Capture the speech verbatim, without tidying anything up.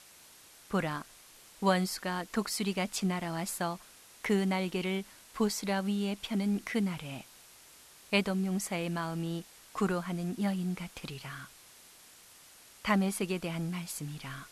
보라, 원수가 독수리같이 날아와서 그 날개를 보스라 위에 펴는 그날에 에돔 용사의 마음이 구로하는 여인 같으리라. 다메섹에 대한 말씀이라.